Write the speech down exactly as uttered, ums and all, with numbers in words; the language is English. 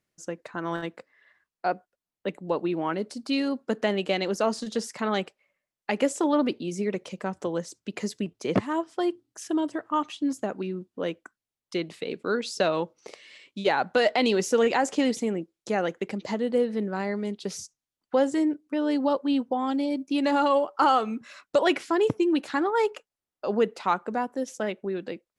It's like kind of like a like what we wanted to do, but then again, it was also just kind of like, I guess, a little bit easier to kick off the list because we did have like some other options that we like did favor. So yeah, but anyway, so like as Kaylee was saying, like yeah, like the competitive environment just wasn't really what we wanted, you know. Um, but like funny thing, we kind of like would talk about this, like we would like